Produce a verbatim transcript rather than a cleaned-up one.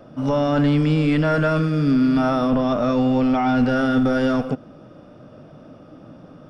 الظالمين لما رأوا العذاب يقول